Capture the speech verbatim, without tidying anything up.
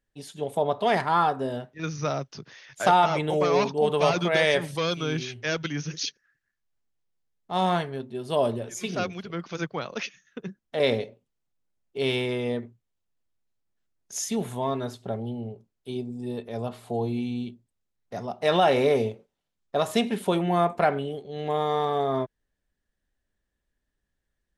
isso de uma forma tão errada. Exato. Sabe, a, a, no, o maior no World of Warcraft. Sylvanas é a Blizzard. Ai, meu Deus, olha. Ele seguinte, não sabe muito bem o que fazer com ela. É. é Sylvanas, pra mim, ele, ela foi. Ela, ela é. Ela sempre foi uma, pra mim, uma.